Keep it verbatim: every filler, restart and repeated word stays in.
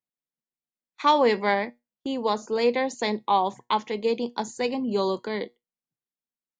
However, he was later sent off after getting a second yellow card.